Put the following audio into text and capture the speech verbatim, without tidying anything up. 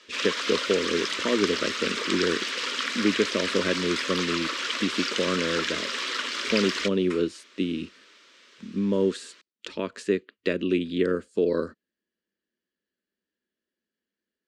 shift go forward. It's positive, I think. We are. We just also had news from the B C coroner that twenty twenty was the most toxic, deadly year for